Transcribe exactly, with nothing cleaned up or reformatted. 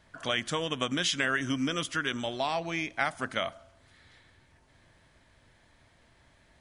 Clay told of a missionary who ministered in Malawi, Africa.